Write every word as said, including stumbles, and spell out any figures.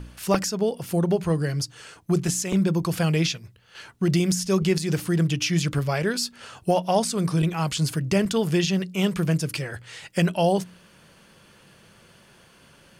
flexible, affordable programs with the same biblical foundation. Redeem still gives you the freedom to choose your providers, while also including options for dental, vision, and preventive care, and all